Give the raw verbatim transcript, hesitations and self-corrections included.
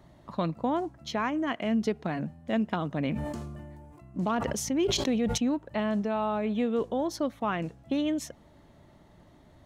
Hong Kong, China, and Japan, ten companies. But switch to YouTube and uh, you will also find pins